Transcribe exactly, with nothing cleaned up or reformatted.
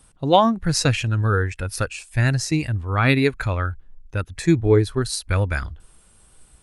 A long procession emerged of such fantasy and variety of color that the two boys were spellbound.